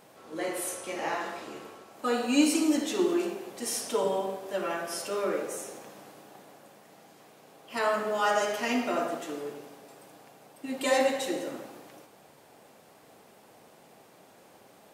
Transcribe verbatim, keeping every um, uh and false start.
Let's get out of here. By using the jewellery to store their own stories. How and why they came by the jewellery. Who gave it to them?